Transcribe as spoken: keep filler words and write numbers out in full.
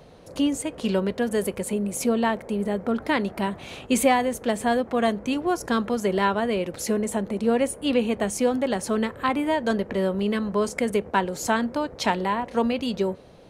quince kilómetros desde que se inició la actividad volcánica y se ha desplazado por antiguos campos de lava de erupciones anteriores y vegetación de la zona árida donde predominan bosques de palo santo, chalá, romerillo,